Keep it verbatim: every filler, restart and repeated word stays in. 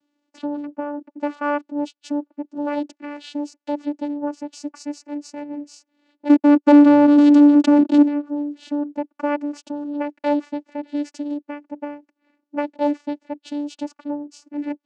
Came down from the heartless troop with the white ashes. Everything was at sixes and sevens. And open door leading to an inner room showed that garden stone like Elphick had hastily packed the bag. Like Elphick had changed his clothes and had